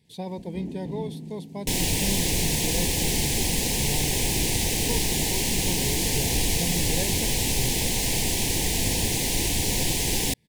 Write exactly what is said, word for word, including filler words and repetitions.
Sabato venti agosto, spazio siamo in diretta.